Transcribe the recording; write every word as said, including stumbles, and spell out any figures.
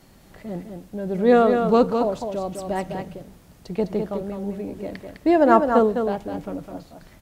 and, and you know, the real, real workhorse, workhorse jobs, jobs back, back in to get the economy moving again. We have an uphill battle in front of us.